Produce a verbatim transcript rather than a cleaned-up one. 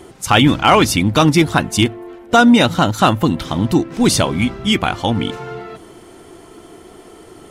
采用 L 型钢筋焊接，单面焊焊缝长度不小于一百毫米。